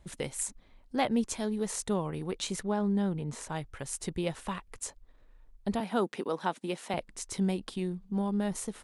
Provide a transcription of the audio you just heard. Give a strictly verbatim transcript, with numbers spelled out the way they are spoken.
of this, let me tell you a story which is well known in Cyprus to be a fact, and I hope it will have the effect to make you more merciful.